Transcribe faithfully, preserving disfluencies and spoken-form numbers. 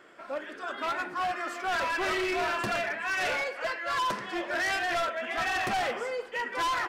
Don't you start coming through your straight. Please. Keep your hands up. Protect the face.